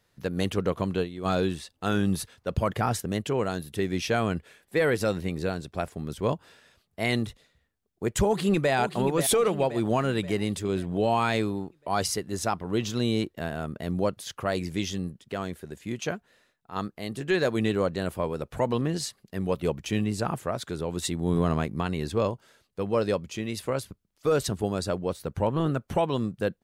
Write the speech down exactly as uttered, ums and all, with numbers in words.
The mentor dot com dot a u owns, owns the podcast, The Mentor. It owns the T V show and various other things. It owns a platform as well. And we're talking about, talking I mean, about sort of what we wanted to get into is why I set this up originally um, and what's Craig's vision going for the future. Um, and to do that, we need to identify what the problem is and what the opportunities are for us, because obviously we want to make money as well. But what are the opportunities for us? First and foremost, what's the problem? And the problem that